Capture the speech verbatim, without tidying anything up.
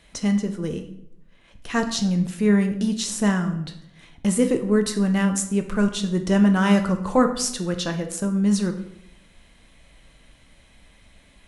attentively, catching and fearing each sound, as if it were to announce the approach of the demoniacal corpse to which I had so miserably